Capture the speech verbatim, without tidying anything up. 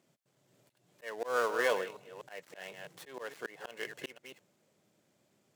There were really, I think, two or three hundred people.